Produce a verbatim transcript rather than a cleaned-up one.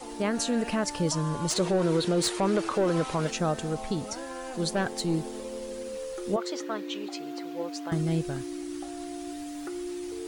The answer in the catechism that Mister Horner was most fond of calling upon a child to repeat was that to, "What is thy duty towards thy neighbour?"